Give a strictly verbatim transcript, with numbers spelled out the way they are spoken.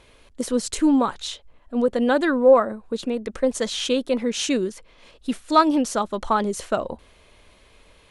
This was too much, and with another roar, which made the princess shake in her shoes, he flung himself upon his foe.